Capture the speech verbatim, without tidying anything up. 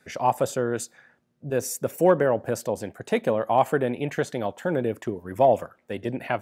British officers. This, the four-barrel pistols in particular offered an interesting alternative to a revolver. They didn't have